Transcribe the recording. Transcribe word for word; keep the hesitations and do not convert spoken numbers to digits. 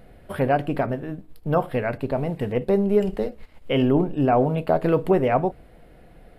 jerárquicamente, no jerárquicamente dependiente, el, la única que lo puede abocar